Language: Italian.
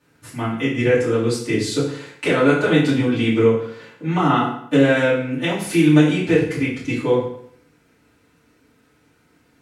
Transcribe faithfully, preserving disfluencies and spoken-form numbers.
Hoffman e diretto dallo stesso, che è l'adattamento di un libro, ma ehm, è un film ipercriptico.